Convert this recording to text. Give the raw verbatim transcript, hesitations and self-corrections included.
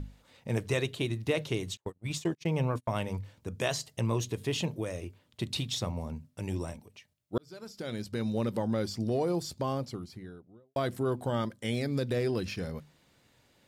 and have dedicated decades toward researching and refining the best and most efficient way to teach someone a new language. Rosetta Stone has been one of our most loyal sponsors here at Real Life, Real Crime and The Daily Show.